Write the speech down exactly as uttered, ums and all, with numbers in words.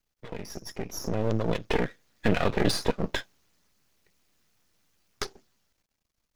places get snow in the winter, and others don't.